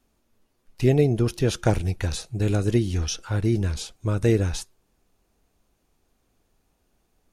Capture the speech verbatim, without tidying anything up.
Tiene industrias cárnicas, de ladrillos, harinas, maderas.